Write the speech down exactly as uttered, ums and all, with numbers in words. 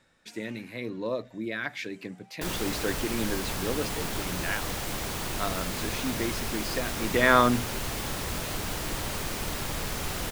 Understanding, hey, look, we actually can potentially start getting into this real estate game now. Um, so she basically sat me down